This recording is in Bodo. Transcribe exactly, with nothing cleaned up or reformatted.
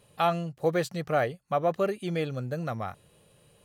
आं भबेसनिफ्राय माबाफोर इमेइल मोन्दों नामा?